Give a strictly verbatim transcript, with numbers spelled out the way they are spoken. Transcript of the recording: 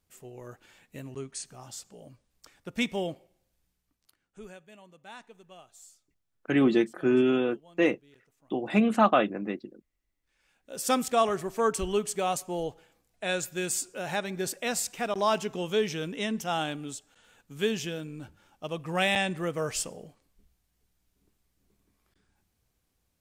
for in Luke's gospel. The people who have been on the back of the bus. 그리고 이제 그때 또 행사가 있는데 지금. Some scholars refer to Luke's gospel as this uh, having this eschatological vision, end times vision of a grand reversal.